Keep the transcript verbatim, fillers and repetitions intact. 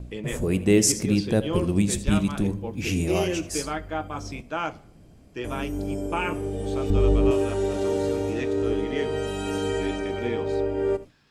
foi descrita pelo Espírito Giógenes. Te va a equipar, usando la palabra, la traducción directa del griego, de Hebreos.